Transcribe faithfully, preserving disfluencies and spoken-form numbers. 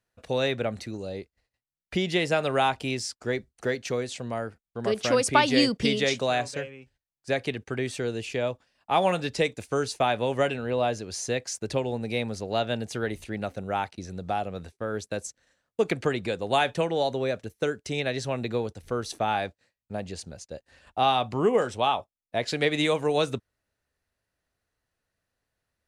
play, but I'm too late. P J's on the Rockies. Great, great choice from our from Good our friend choice P J, by you, P J Glasser, oh, executive producer of the show. I wanted to take the first five over. I didn't realize it was six. The total in the game was eleven. It's already three nothing Rockies in the bottom of the first. That's looking pretty good. The live total all the way up to thirteen. I just wanted to go with the first five, and I just missed it. Uh, Brewers, wow. Actually, maybe the over was the